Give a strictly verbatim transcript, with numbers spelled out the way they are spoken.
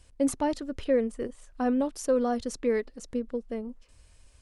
In spite of appearances, I am not so light a spirit as people think.